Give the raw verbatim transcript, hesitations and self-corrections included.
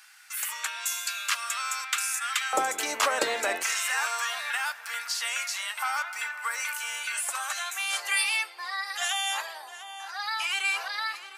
I keep running back. Cause I've been, I've been changing, heartbeat breaking. You saw me dream.